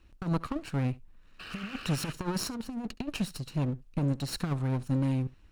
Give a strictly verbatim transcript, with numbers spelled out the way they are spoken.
On the contrary, he looked as if there was something that interested him in the discovery of the name.